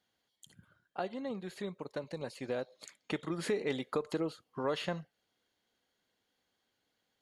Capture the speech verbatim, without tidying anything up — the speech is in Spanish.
Hay una industria importante en la ciudad que produce helicópteros Russian.